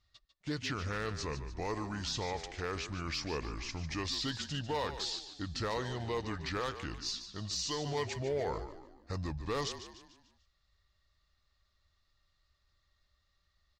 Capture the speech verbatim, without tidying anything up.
Get your hands on buttery soft cashmere sweaters from just sixty bucks, Italian leather jackets, and so much more. And the best